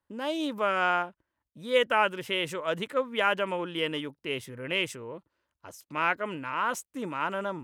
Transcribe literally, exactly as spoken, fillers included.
नैव, एतादृशेषु अधिकव्याजमौल्येन युक्तेषु ऋणेषु अस्माकं नास्ति माननम्।